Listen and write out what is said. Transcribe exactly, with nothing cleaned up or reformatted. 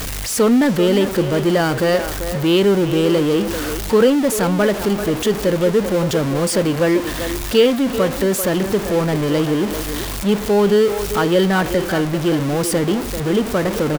சொன்ன வேலைக்கு பதிலாக வேறொரு வேலையை குறைந்த சம்பளத்தில் பெற்றுத்தருவது போன்ற மோசடிகள் கேள்விப்பட்டு சலித்து போன நிலையில் இப்போது அயல்நாட்டு கல்வியில் மோசடி வெளிப்பட தொடங்கியது.